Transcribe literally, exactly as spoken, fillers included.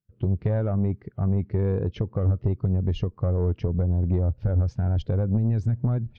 el, amik, amik egy sokkal hatékonyabb és sokkal olcsóbb energiafelhasználást eredményeznek majd.